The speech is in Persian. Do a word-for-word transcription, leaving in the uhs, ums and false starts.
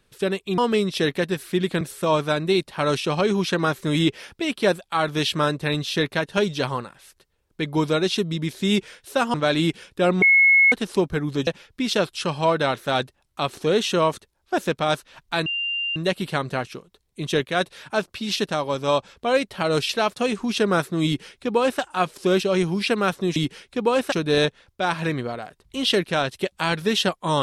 این نام این شرکت سیلیکون سازنده تراشه‌های هوش مصنوعی به یکی از ارزشمندترین شرکت‌های جهان است. به گزارش بی بی سی، سهام ولی در مدت صبح روز بیش از چهار درصد افزایش یافت و سپس اندکی کمتر شد. این شرکت از پیش تقاضا برای تراش رفت‌های هوش مصنوعی که باعث افزایش آی هوش مصنوعی که باعث شده بهره می‌برد. این شرکت که ارزش آن